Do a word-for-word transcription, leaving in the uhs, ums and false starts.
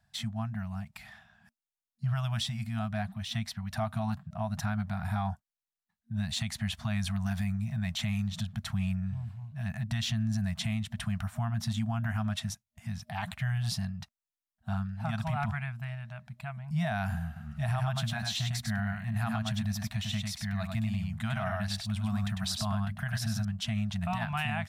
You wonder, like, you really wish that you could go back with Shakespeare. We talk all the, all the time about how the Shakespeare's plays were living and they changed between mm-hmm. editions and they changed between performances. You wonder how much his, his actors and um, how the collaborative people, they ended up becoming. Yeah, yeah how, how much, much of that's Shakespeare, Shakespeare and how, how much of it is because Shakespeare, like any good artist, was willing to respond to criticism and change and adapt. Oh, my things.